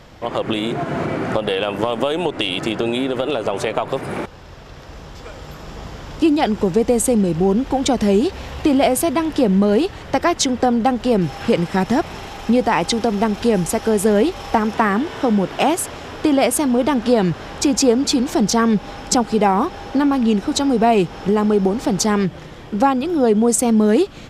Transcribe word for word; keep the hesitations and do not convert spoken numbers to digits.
Nó hợp lý, còn để làm với một tỷ thì tôi nghĩ nó vẫn là dòng xe cao cấp. Ghi nhận của vê tê xê mười bốn cũng cho thấy tỷ lệ xe đăng kiểm mới tại các trung tâm đăng kiểm hiện khá thấp. Như tại trung tâm đăng kiểm xe cơ giới tám tám không một S, tỷ lệ xe mới đăng kiểm chỉ chiếm chín phần trăm, trong khi đó năm hai nghìn không trăm mười bảy là mười bốn phần trăm. Và những người mua xe mới